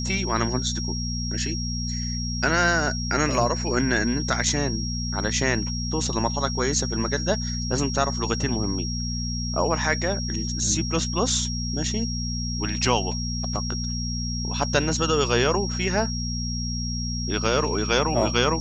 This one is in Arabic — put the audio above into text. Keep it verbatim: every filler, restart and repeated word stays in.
دلوقتي وانا مهندس ديكور. ماشي. انا انا اللي حلو. اعرفه ان ان انت عشان علشان توصل لمرحله كويسه في المجال ده لازم تعرف لغتين مهمين. اول حاجه السي حلو. بلس بلس. ماشي. والجافا اعتقد. وحتى الناس بدأوا يغيروا فيها، يغيروا يغيروا اه يغيروا